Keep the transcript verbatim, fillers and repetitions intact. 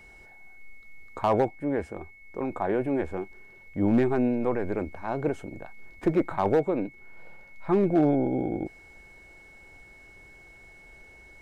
가곡 중에서 또는 가요 중에서 유명한 노래들은 다 그렇습니다. 특히 가곡은 한국